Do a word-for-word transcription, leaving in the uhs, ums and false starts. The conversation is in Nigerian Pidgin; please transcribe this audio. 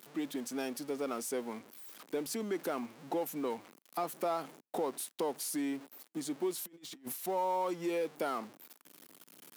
April twenty-ninth two thousand seven, dem still make am governor after court tok say e suppose finish a four-year term.